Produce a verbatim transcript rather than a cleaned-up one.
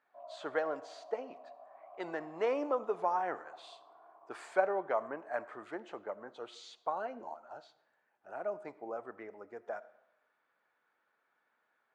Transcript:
surveillance state. In the name of the virus, the federal government and provincial governments are spying on us, and I don't think we'll ever be able to get that